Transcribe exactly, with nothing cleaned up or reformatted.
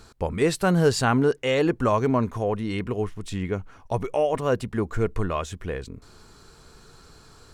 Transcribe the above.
Borgmesteren havde samlet alle Blokkemon-kort i Æblerup's butikker og beordrede, at de blev kørt på lossepladsen.